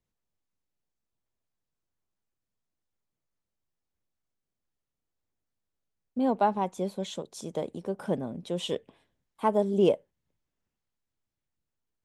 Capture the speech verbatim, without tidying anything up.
没有办法解锁手机的一个可能就是他的脸。